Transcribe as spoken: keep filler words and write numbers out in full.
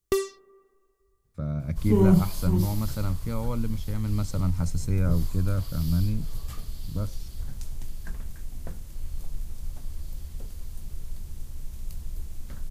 فاكيد لا، مم. احسن مم. نوع مثلا فيها هو اللي مش هيعمل مثلا حساسية او كده، فاهماني؟ بس